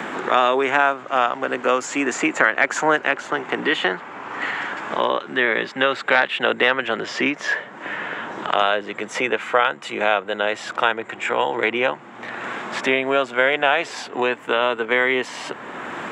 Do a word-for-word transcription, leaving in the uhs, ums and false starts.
Uh, we have, uh, I'm going to go see the seats are in excellent, excellent condition. Oh, there is no scratch, no damage on the seats. Uh, as you can see the front, you have the nice climate control radio. Steering wheel's very nice with uh, the various